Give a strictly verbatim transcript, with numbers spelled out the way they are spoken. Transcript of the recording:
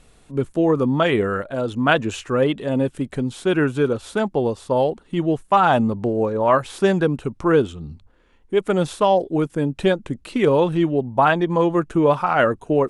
before the mayor as magistrate, and if he considers it a simple assault, he will fine the boy or send him to prison. If an assault with intent to kill, he will bind him over to a higher court